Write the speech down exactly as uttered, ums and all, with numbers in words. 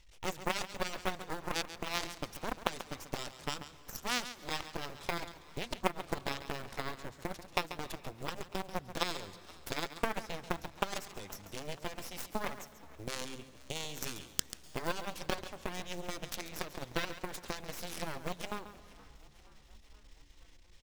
is brought to you from over at Fly's Food Basics dot com slash Locked On Carrots. Use the promo code Locked On Carrots for first deposit match up to one hundred dollars. So our courtesy of Prince of Prize Picks and Daily Fantasy Sports made easy. The round introduction for any who may be checking us out for the very first time this season are regional